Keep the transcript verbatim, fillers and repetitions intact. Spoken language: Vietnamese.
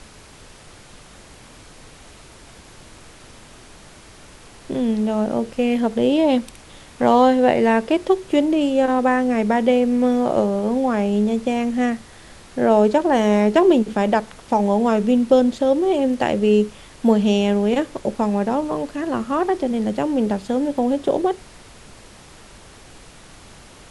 Ừ, rồi ok, hợp lý em. Rồi vậy là kết thúc chuyến đi ba ngày ba đêm ở ngoài Nha Trang ha. Rồi chắc là chắc mình phải đặt phòng ở ngoài Vinpearl sớm ấy em, tại vì mùa hè rồi á, phòng ngoài đó nó cũng khá là hot á, cho nên là chắc mình đặt sớm thì không hết chỗ mất.